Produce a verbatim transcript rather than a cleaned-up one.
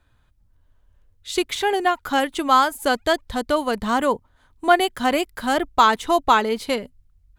શિક્ષણના ખર્ચમાં સતત થતો વધારો મને ખરેખર પાછો પાડે છે.